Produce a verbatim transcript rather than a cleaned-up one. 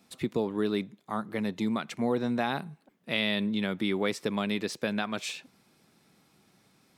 People really aren't going to do much more than that. And, you know, be a waste of money to spend that much